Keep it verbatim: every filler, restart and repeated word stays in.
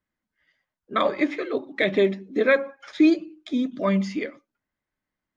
Now, if you look at it, there are three key points here.